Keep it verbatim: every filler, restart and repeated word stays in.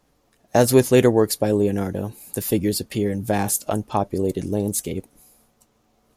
As with later works by Leonardo, the figures appear in vast unpopulated landscape.